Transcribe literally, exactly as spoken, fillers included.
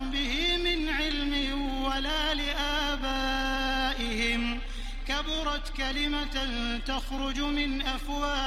به من علم ولا لآبائهم كبرت كلمة تخرج من أفواههم